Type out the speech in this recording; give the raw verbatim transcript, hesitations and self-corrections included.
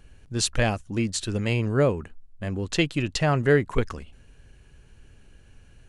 This path leads to the main road and will take you to town very quickly.